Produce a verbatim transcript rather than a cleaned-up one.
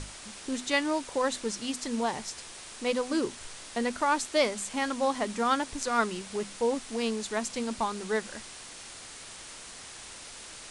whose general course was east and west, made a loop, and across this Hannibal had drawn up his army with both wings resting upon the river.